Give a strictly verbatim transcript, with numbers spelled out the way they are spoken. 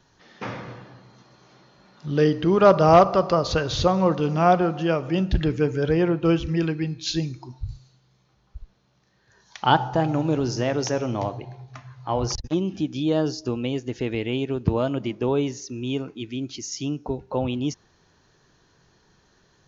Leitura da ata da sessão ordinária, dia vinte de fevereiro de dois mil e vinte e cinco. Ata número zero zero nove. Aos vinte dias do mês de fevereiro do ano de dois mil e vinte e cinco, com início